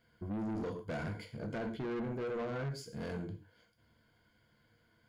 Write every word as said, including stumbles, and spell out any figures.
really look back at that period in their lives and